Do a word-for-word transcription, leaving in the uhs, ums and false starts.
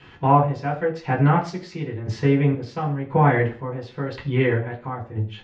All his efforts had not succeeded in saving the sum required for his first year at Carthage.